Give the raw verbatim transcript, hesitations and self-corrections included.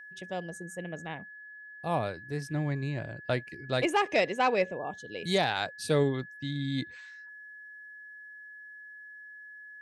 feature film that's in cinemas now? Oh, there's nowhere near. Like, like is that good? Is that worth a watch at least? Yeah. So the